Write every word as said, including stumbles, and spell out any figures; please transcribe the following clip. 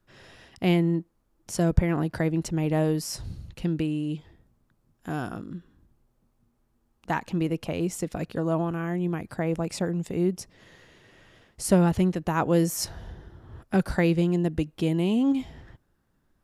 And so apparently craving tomatoes can be, um, that can be the case. If like you're low on iron, you might crave like certain foods. So I think that that was a craving in the beginning.